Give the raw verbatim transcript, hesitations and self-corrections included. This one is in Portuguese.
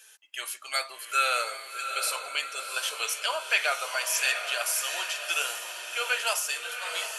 E que eu fico na dúvida, vendo o pessoal comentando Last of Us. É uma pegada mais séria de ação ou de drama? Porque eu vejo as cenas, pra mim,